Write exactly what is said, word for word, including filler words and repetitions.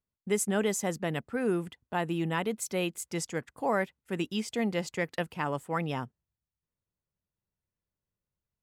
This notice has been approved by the United States District Court for the Eastern District of California.